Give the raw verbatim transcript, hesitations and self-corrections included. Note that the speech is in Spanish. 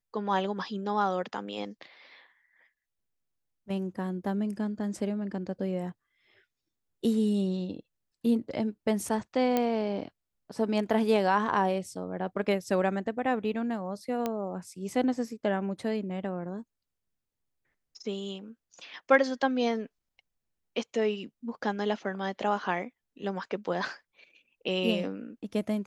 como algo más innovador también. Me encanta, me encanta, en serio me encanta tu idea. Y, y em, pensaste, o sea, mientras llegas a eso, ¿verdad? Porque seguramente para abrir un negocio así se necesitará mucho dinero, ¿verdad? Sí, por eso también estoy buscando la forma de trabajar lo más que pueda. ¿Y, Em, y qué te